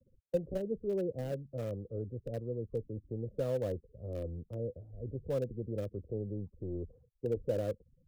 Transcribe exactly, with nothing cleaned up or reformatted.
And can I just really add, um, or just add really quickly to Michelle, like, um, I, I just wanted to give you an opportunity to give a shout out